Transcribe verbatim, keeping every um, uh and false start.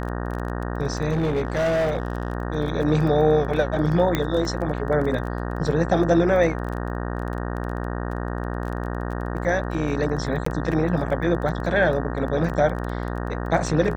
Entonces en Líneca, el, el mismo, la, el mismo gobierno dice como que, bueno, mira, nosotros te estamos dando una beca y la intención es que tú termines lo más rápido que puedas tu carrera, ¿no? Porque no podemos estar eh, haciéndole